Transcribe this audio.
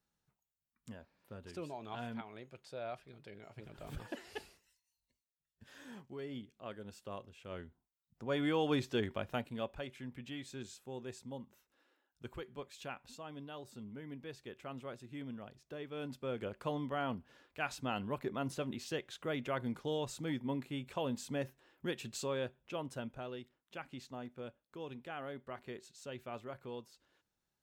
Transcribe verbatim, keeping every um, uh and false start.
Yeah, fair dues. Still not enough, um, apparently, but uh, I think I'm doing it. I think I've done enough. We are going to start the show the way we always do, by thanking our Patreon producers for this month. The QuickBooks chap, Simon Nelson, Moomin Biscuit, Trans Rights are Human Rights, Dave Ernsberger, Colin Brown, Gasman, Rocketman seventy-six, Grey Dragon Claw, Smooth Monkey, Colin Smith, Richard Sawyer, John Tempelli, Jackie Sniper, Gordon Garrow, brackets, Safe As Records,